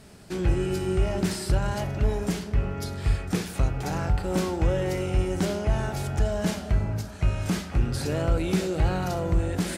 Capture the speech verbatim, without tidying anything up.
The excitement, if I pack away the laughter and tell you how